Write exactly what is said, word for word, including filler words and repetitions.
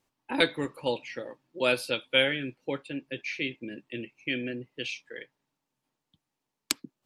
Agriculture was a very important achievement in human history.